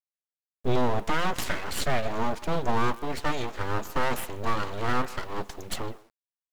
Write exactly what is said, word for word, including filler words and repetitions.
有多少是由中国工商银行发行的央行补充？